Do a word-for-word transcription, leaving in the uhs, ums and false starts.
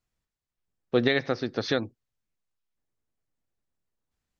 pues llega esta situación.